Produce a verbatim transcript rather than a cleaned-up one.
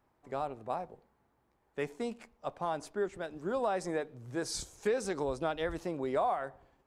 the God of the Bible. They think upon spiritual matters, realizing that this physical is not everything we are.